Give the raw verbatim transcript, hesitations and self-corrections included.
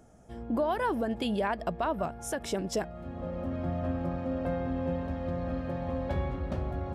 ગૌરવવંતી યાદ અપાવવા સક્ષમ છે।